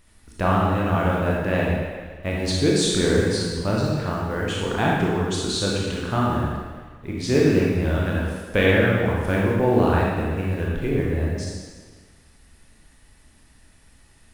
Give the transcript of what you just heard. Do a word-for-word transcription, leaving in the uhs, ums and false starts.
Don Leonardo that day, and his good spirits and pleasant converse were afterwards the subject of comment, exhibiting him in a fair, more favorable light than he had appeared as